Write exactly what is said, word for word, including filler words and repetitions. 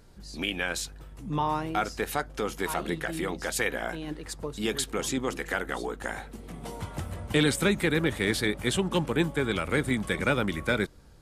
minas, artefactos de fabricación casera y explosivos de carga hueca. El Stryker M G S es un componente de la red integrada militar